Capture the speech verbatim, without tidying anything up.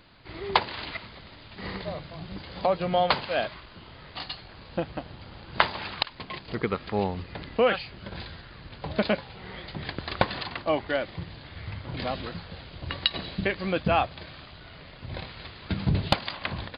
Hold your mom fat. Look at the form. Push! Oh crap. Hit from the top.